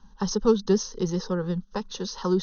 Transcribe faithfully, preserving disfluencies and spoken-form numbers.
I suppose this is a sort of infectious hallucination.